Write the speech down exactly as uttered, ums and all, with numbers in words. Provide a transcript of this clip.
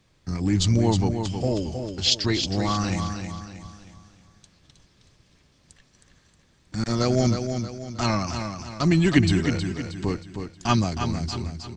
Uh, leaves more of a pole, a straight line. Uh, that won't, I don't know. I mean, you can do that, but I'm not going to.